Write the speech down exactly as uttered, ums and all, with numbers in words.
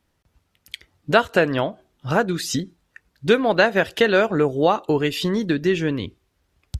D'Artagnan, radouci, demanda vers quelle heure le roi aurait fini de déjeuner.